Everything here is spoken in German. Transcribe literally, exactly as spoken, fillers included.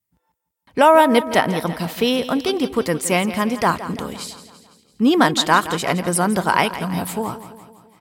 Laura nippte an ihrem Kaffee und ging die potenziellen Kandidaten durch. Niemand stach durch eine besondere Eignung hervor.